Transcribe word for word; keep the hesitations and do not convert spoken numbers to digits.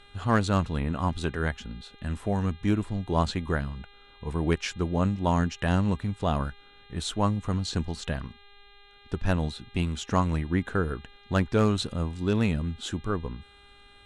horizontally in opposite directions and form a beautiful glossy ground over which the one large down-looking flower is swung from a simple stem, the petals being strongly recurved like those of Lilium superbum.